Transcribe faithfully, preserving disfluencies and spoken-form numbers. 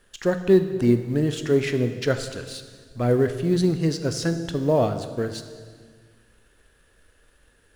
obstructed the administration of justice by refusing his assent to laws for